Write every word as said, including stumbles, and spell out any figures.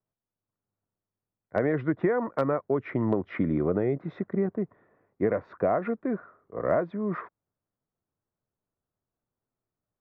А между тем она очень молчалива на эти секреты и расскажет их разве уж